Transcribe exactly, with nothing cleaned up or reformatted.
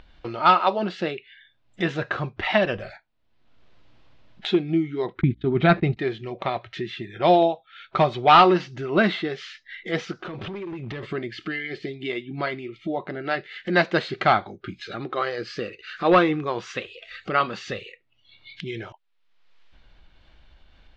I, I want to say is a competitor to New York pizza, which I think there's no competition at all, because while it's delicious, it's a completely different experience, and yeah, you might need a fork and a knife, and that's the Chicago pizza. I'm going to go ahead and say it. I wasn't even going to say it, but I'm going to say it, you know.